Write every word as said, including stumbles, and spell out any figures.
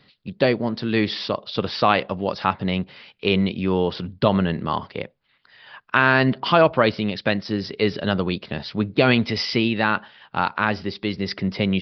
You don't want to lose so, sort of sight of what's happening in your sort of dominant market. And high operating expenses is another weakness. We're going to see that uh, as this business continues